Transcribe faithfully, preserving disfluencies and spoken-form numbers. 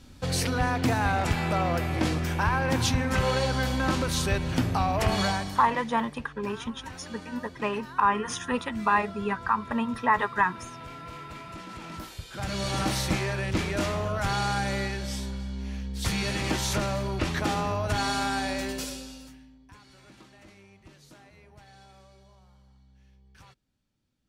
Looks like I thought you. I let you roll every number set. All right. Phylogenetic relationships within the clade are illustrated by the accompanying cladograms. Kind of when I see it in your eyes, see it in your so-called eyes. After the day, you say, well.